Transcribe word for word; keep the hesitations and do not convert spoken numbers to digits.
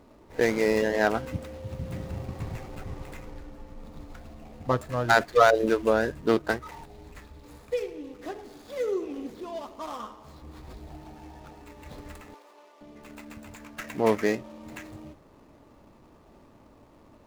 Peguei ela. Bate no olho. A toalha do boy, do tanque. Mover.